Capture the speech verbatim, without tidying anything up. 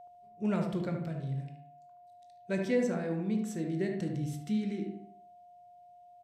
Un alto campanile. La chiesa è un mix evidente di stili